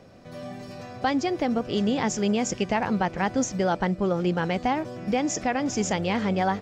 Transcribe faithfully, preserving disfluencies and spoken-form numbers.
Panjang tembok ini aslinya sekitar empat ratus delapan puluh lima meter, dan sekarang sisanya hanyalah